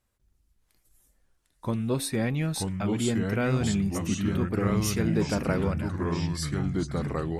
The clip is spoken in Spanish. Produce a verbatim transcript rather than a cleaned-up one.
Con doce años Con doce habría entrado años en el Instituto Provincial de Tarragona.